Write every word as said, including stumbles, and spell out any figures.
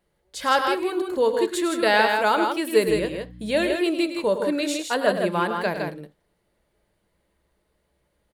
چھاتہِ ہُنٛد کھوکھہٕ چھُ ڈایافرام کہِ ذٔریعہٕ یٔڑ ہٕنٛدِ کھوکھہٕ نِش الگ یِوان کرنہٕ۔